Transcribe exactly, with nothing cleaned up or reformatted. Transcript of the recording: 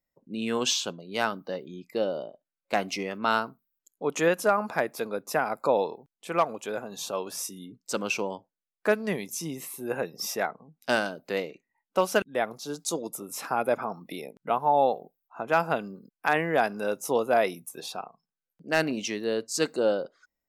你有什么样的一个感觉吗？我觉得这张牌整个架构就让我觉得很熟悉。怎么说？跟女祭司很像。嗯，对，都是两只柱子插在旁边，然后好像很安然的坐在椅子上。那你觉得这个